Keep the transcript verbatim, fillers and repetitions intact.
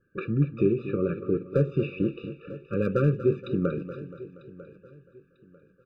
muté sur la côte pacifique à la base d'Esquimalt.